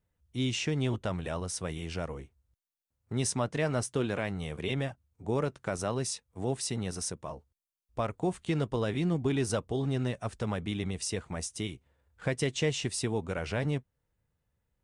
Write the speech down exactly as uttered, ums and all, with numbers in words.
и еще не утомляла своей жарой. Несмотря на столь раннее время, город, казалось, вовсе не засыпал. Парковки наполовину были заполнены автомобилями всех мастей, хотя чаще всего горожане